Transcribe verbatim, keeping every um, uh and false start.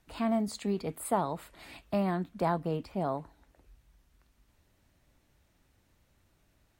Cannon Street itself, and Dowgate Hill.